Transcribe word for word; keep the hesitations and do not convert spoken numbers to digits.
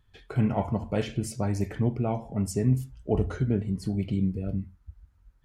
Können auch noch beispielsweise Knoblauch und Senf oder Kümmel hinzugegeben werden.